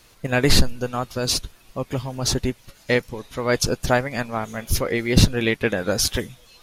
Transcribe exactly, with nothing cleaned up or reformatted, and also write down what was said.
In addition, the Northwest Oklahoma City Airport provides a thriving environment for aviation-related industry.